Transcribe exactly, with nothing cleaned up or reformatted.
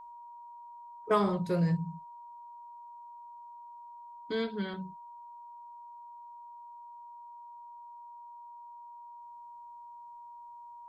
Pronto, né? Uhum.